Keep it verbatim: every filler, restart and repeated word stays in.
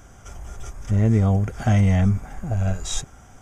There, the old A M uh,